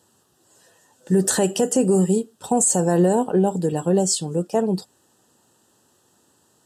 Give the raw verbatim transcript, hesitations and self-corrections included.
Le trait catégorie prend sa valeur lors de la relation locale entre eux.